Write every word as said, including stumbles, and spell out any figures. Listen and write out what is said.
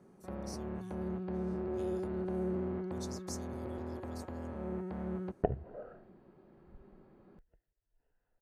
for a certain hour, um, which is upsetting. I know a lot of us would.